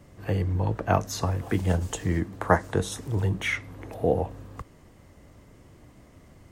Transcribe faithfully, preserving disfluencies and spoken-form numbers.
A mob outside began to practice lynch law.